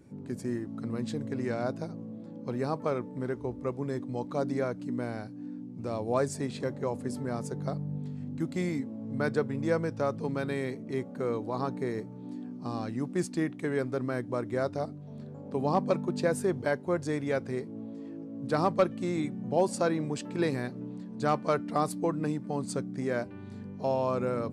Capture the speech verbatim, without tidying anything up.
किसी कन्वेंशन के लिए आया था और यहाँ पर मेरे को प्रभु ने एक मौका दिया कि मैं द वॉइस एशिया के ऑफिस में आ सका, क्योंकि मैं जब इंडिया में था तो मैंने एक वहाँ के यूपी स्टेट के अंदर मैं एक बार गया था, तो वहाँ पर कुछ ऐसे बैकवर्ड्स एरिया थे जहाँ पर कि बहुत सारी मुश्किलें हैं, जहाँ पर ट्रांसपोर्ट नहीं पहुँच सकती है और